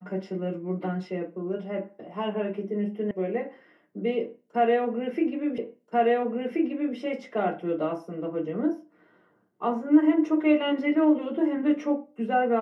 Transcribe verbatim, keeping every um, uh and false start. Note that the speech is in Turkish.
kaçılır, buradan şey yapılır. Hep her hareketin üstüne böyle bir koreografi gibi bir koreografi gibi bir şey çıkartıyordu aslında hocamız. Aslında hem çok eğlenceli oluyordu hem de çok güzel bir